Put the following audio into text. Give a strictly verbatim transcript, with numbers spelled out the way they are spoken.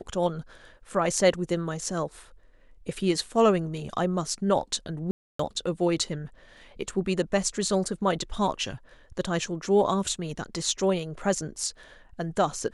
walked on, for I said within myself, if he is following me, I must not and will not avoid him. It will be the best result of my departure that I shall draw after me that destroying presence, and thus at